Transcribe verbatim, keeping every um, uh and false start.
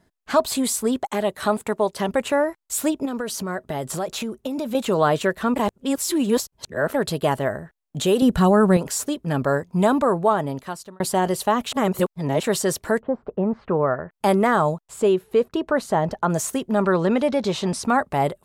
Helps you sleep at a comfortable temperature? Sleep Number smart beds let you individualize your comfort together. J D Power ranks Sleep Number number one in customer satisfaction and mattresses purchased in-store. And now, save fifty percent on the Sleep Number limited edition smart bed